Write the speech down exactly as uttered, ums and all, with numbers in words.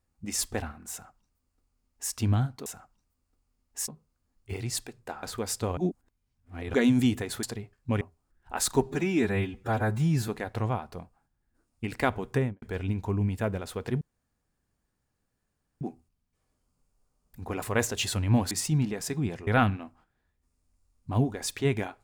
di speranza, stimato e rispettato la sua storia. Invita i suoi stri a scoprire il paradiso che ha trovato. Il capo teme per l'incolumità della sua tribù. In quella foresta ci sono i mostri simili a seguirlo. Ma Uga spiega